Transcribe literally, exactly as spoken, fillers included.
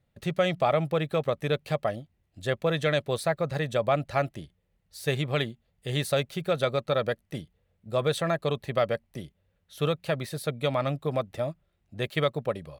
ଏଥିପାଇଁ ପାରମ୍ପରିକ ପ୍ରତିରକ୍ଷା ପାଇଁ ଯେପରି ଜଣେ ପୋଷାକଧାରୀ ଯବାନ ଥାଆନ୍ତି, ସେହିଭଳି ଏହି ଶୈକ୍ଷିକ ଜଗତର ବ୍ୟକ୍ତି, ଗବେଷଣା କରୁଥିବା ବ୍ୟକ୍ତି, ସୁରକ୍ଷା ବିଶେଷଜ୍ଞମାନଙ୍କୁ ମଧ୍ୟ ଦେଖିବାକୁ ପଡ଼ିବ ।